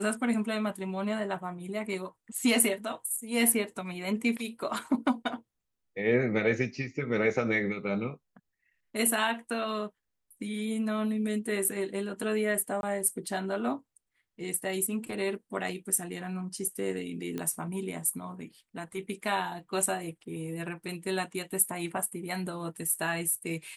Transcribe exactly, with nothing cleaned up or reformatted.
cosas, por ejemplo, del matrimonio, de la familia, que digo, sí es cierto, sí es cierto, me identifico. Eh, merece chiste, merece anécdota, ¿no? Exacto. Sí, no, no inventes. El, el otro día estaba escuchándolo, este, ahí sin querer, por ahí pues salieron un chiste de, de las familias, ¿no? De la típica cosa de que de repente la tía te está ahí fastidiando o te está, este,